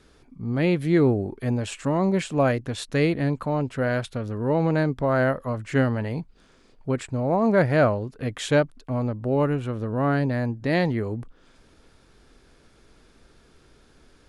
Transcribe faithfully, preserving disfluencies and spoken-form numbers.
may view in the strongest light the state and contrast of the Roman Empire of Germany, which no longer held, except on the borders of the Rhine and Danube,